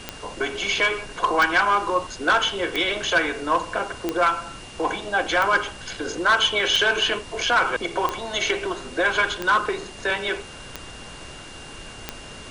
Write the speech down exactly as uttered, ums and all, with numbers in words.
by dzisiaj wchłaniała go znacznie większa jednostka, która powinna działać w znacznie szerszym obszarze i powinny się tu zderzać na tej scenie